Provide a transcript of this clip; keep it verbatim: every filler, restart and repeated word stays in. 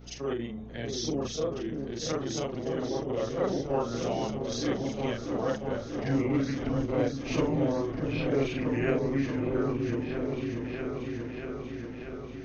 frustrating, and it's a sore subject. It's certainly something we're going to work with our federal partners on to see if we can't correct that. You know, listen to that so far, discussion we have, we can